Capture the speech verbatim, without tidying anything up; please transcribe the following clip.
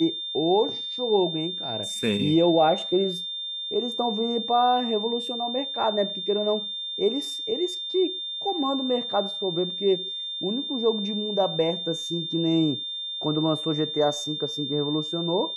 o jogo, hein, cara? E Sim. eu acho que eles eles estão vindo para revolucionar o mercado, né? Porque, querendo ou não, eles, eles que comandam o mercado, se for ver, porque o único jogo de mundo aberto, assim, que nem quando lançou G T A V, assim, que revolucionou,